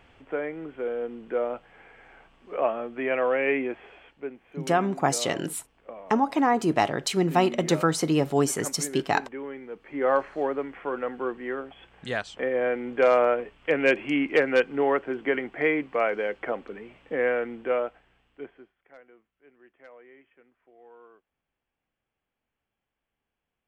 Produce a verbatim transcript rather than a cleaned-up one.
things, and uh, uh, the N R A has been suing, dumb questions. Uh, and what can I do better to invite the, a diversity of voices to speak up? Been doing the P R for them for a number of years. Yes. And uh, and that he and that North is getting paid by that company, and uh, this is kind of in retaliation for